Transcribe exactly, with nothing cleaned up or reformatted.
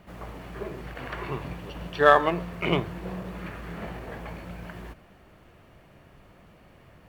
Mister Chairman,